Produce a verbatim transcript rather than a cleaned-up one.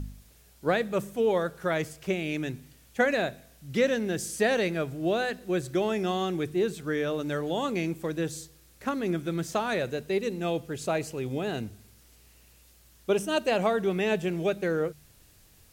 right before Christ came, and trying to get in the setting of what was going on with Israel and their longing for this coming of the Messiah that they didn't know precisely when. But it's not that hard to imagine what their